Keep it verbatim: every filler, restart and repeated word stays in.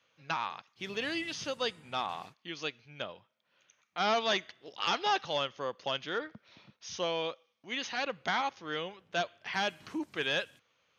nah. He literally just said like, nah. He was like, no. I'm like, well, I'm not calling for a plunger. So we just had a bathroom that had poop in it.